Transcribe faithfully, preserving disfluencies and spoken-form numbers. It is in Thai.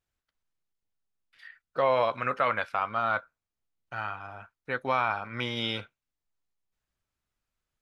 ก็มนุษย์เราเนี่ยสามารถอ่าเรียกว่ามี